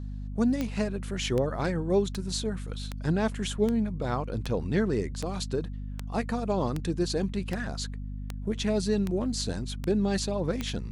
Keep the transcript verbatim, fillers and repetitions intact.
When they headed for shore, I arose to the surface, and after swimming about until nearly exhausted, I caught on to this empty cask, which has in one sense been my salvation.